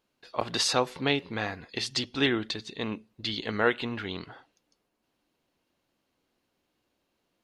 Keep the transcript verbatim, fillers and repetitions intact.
of the self-made man is deeply rooted in the American dream.